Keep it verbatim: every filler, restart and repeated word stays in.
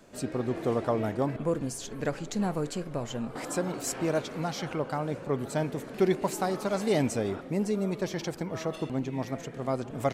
produktu lokalnego. Burmistrz Drohiczyna Wojciech Bożym. Chcemy wspierać naszych lokalnych producentów, których powstaje coraz więcej. Między innymi też jeszcze w tym ośrodku będzie można przeprowadzać warsztaty